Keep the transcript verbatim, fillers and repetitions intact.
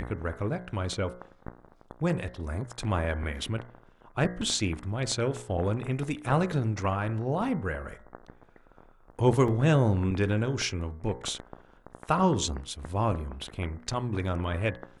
I could recollect myself, when at length, to my amazement, I perceived myself fallen into the Alexandrine library. Overwhelmed in an ocean of books, thousands of volumes came tumbling on my head,